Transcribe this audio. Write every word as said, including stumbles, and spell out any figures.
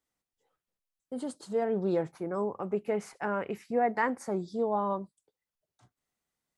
it's just very weird, you know, because uh, if you are a dancer, you are